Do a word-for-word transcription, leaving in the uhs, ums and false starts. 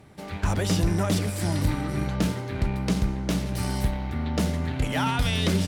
Hab ich in euch gefunden. Ja, wie ich